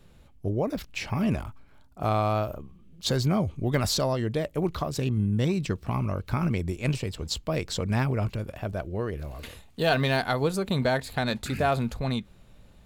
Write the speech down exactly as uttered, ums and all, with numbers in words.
Well, what if China uh, says, no, we're going to sell all your debt? It would cause a major problem in our economy. The interest rates would spike. So now we don't have to have that worry any longer. Yeah, I mean, I, I was looking back to kind of two thousand twenty